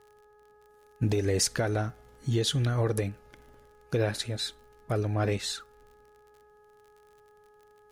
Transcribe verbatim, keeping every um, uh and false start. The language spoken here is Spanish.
de la escala y es una orden. Gracias, Palomares.